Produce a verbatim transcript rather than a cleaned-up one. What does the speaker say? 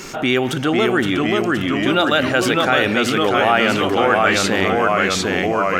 be able to deliver you. Do not let Hezekiah make you rely on the Lord by saying,